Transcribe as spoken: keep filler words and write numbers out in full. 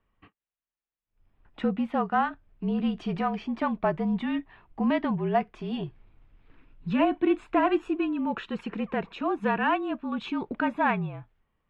조비서가 미리 지정 신청받은 줄 꿈에도 몰랐지. Я и представить себе не мог, что секретарь Чо заранее получил указание.